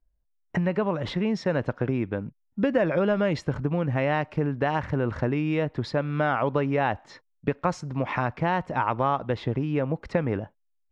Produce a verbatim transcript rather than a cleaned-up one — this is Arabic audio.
أن قبل عشرين سنة تقريبا بدأ العلماء يستخدمون هياكل داخل الخلية تسمى عضيات بقصد محاكاة أعضاء بشرية مكتملة.